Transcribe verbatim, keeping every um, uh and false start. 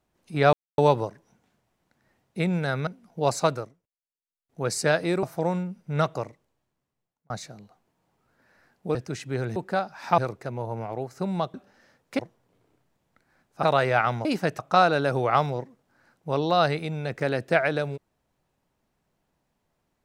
يا وبر إن من وصدر وسائر فر نقر. ما شاء الله. وتشبه الهك حر كما هو معروف. ثم كر فرى يا عمرو كيف قال له عمرو والله إنك لتعلم